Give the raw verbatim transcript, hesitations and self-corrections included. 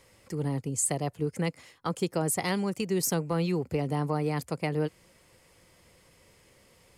kulturális szereplőknek, akik az elmúlt időszakban jó példával jártak elől.